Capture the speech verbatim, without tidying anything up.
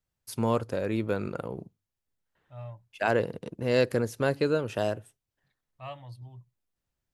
سمار تقريبا، او اه. مش عارف. هي كان اسمها كده، مش عارف. اه مظبوط.